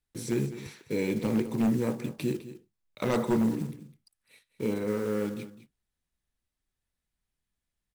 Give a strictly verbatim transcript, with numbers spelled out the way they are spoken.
euh, dans l'économie appliquée à l'agronomie. Euh, du